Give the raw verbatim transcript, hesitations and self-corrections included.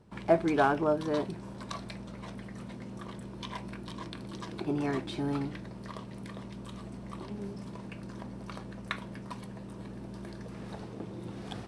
Every dog loves it. You can hear it chewing.